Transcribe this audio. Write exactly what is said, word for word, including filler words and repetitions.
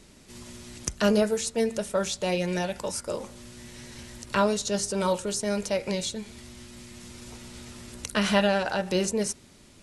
I never spent the first day in medical school. I was just an ultrasound technician. I had a, a business